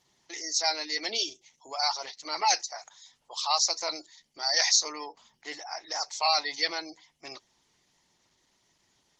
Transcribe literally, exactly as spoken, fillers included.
الإنسان اليمني هو آخر اهتماماتها، وخاصة ما يحصل لأطفال اليمن من